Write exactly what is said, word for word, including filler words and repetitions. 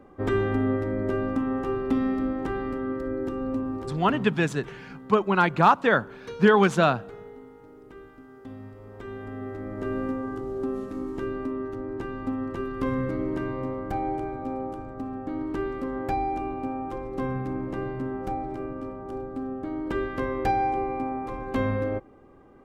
I wanted to visit, but when I got there, there was a